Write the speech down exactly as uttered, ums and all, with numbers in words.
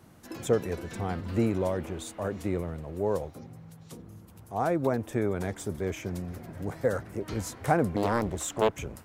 certainly at the time, the largest art dealer in the world. I went to an exhibition where it was kind of beyond description.